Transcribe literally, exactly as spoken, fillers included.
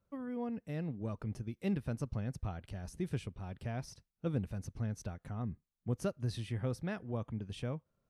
Hello everyone, and welcome to the In Defense of Plants podcast, the official podcast of in defense of plants dot com. What's up? This is your host, Matt. Welcome to the show.